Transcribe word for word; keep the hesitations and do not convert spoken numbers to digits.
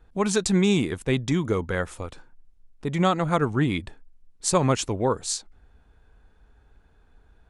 What is it to me if they do go barefoot? They do not know how to read. So much the worse.